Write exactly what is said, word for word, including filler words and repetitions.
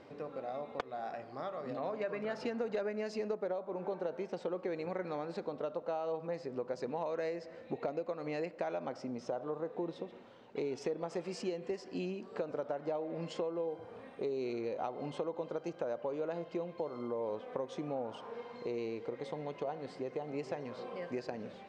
operado por la ESMAD? ¿O no, ya venía, siendo, ya venía siendo operado por un contratista, solo que venimos renovando ese contrato cada dos meses. Lo que hacemos ahora es, buscando economía de escala, maximizar los recursos, eh, ser más eficientes y contratar ya un solo, eh, un solo contratista de apoyo a la gestión por los próximos, eh, creo que son ocho años, siete años, diez años, diez años.